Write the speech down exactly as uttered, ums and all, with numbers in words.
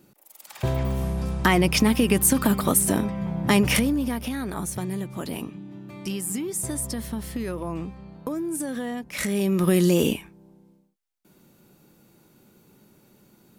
Eine knackige Zuckerkruste, ein cremiger Kern aus Vanillepudding. Die süßeste Verführung, unsere Creme Brûlée.